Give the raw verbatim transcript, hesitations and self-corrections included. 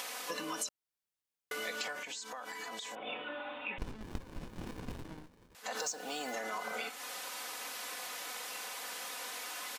But then what's a character spark comes from you. That doesn't mean they're not real.